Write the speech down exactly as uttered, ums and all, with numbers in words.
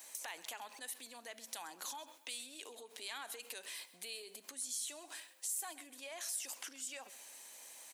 Espagne, quarante-neuf millions d'habitants, un grand pays européen avec des, des positions singulières sur plusieurs